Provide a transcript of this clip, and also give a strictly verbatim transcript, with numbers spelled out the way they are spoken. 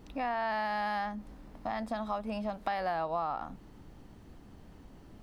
แกแฟนฉันเขาทิ้งฉันไปแล้วอ่ะ